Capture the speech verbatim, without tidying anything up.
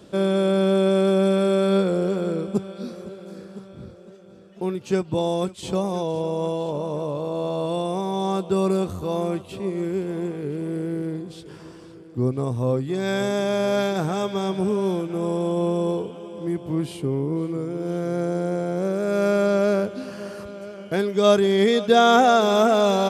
اون که با چادر خاکیش گناههای هممونو میپوشونه، انگاری در